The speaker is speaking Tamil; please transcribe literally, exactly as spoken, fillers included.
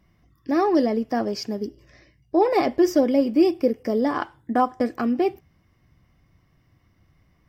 நான் உங்கள் லலிதா வைஷ்ணவி. போன எபிசோடில் இதய கிறுக்கல்ல டாக்டர் அம்பேத்